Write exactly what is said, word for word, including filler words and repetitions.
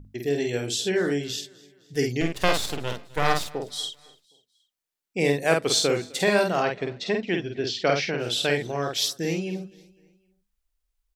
video series, The New Testament Gospels. In episode ten, I continue the discussion of Saint Mark's theme,